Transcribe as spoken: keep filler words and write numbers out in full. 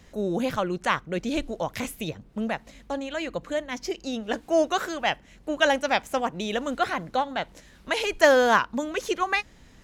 กูให้เขารู้จักโดยที่ให้กูออกแค่เสียงมึงแบบตอนนี้เราอยู่กับเพื่อนนะชื่ออิงแล้วกูก็คือแบบกูกำลังจะแบบสวัสดีแล้วมึงก็หันกล้องแบบไม่ให้เจออ่ะมึงไม่คิดว่าแม่